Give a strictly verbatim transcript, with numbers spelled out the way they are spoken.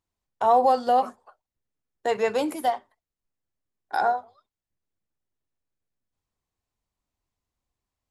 اه والله. طيب يا بنتي ده. اه.